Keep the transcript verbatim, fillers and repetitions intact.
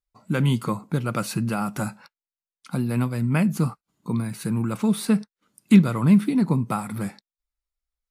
l'amico per la passeggiata. Alle nove e mezzo, come se nulla fosse, il barone infine comparve.